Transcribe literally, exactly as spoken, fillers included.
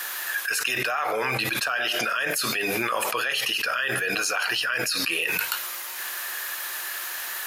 Es geht darum, die Beteiligten einzubinden, auf berechtigte Einwände sachlich einzugehen.